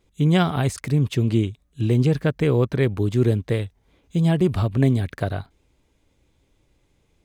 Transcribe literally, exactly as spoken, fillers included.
ᱤᱧᱟᱹᱜ ᱟᱭᱤᱥᱠᱨᱤᱢ ᱪᱩᱸᱜᱤ ᱞᱮᱸᱡᱮᱨ ᱠᱟᱛᱮ ᱚᱛᱨᱮ ᱵᱩᱡᱩᱨ ᱮᱱᱛᱮ ᱤᱧ ᱟᱹᱰᱤ ᱵᱷᱟᱵᱽᱱᱟᱧ ᱟᱴᱠᱟᱨᱟ ᱾